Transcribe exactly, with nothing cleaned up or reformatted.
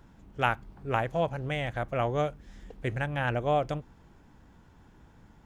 หลากหลายพ่อพันแม่ครับเราก็เป็นพนักงานแล้วก็ต้อง